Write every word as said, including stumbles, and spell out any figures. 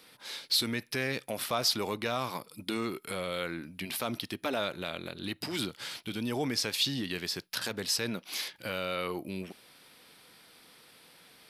se mettait en face le regard de, euh, d'une femme qui n'était pas la, la, la, l'épouse de De Niro, mais sa fille. Et il y avait cette très belle scène euh, où on